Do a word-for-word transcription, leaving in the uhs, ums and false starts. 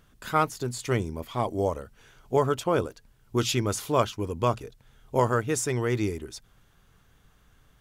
constant stream of hot water, or her toilet, which she must flush with a bucket, or her hissing radiators.